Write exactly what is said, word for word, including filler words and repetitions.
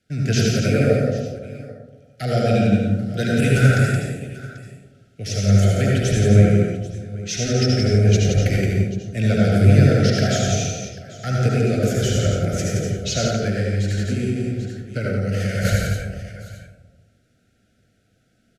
que superior a la del, del primate. Los analfabetos de hoy son los peores porque, en la mayoría de los casos, han tenido acceso a la educación, saben leer y escribir, pero no ejercen.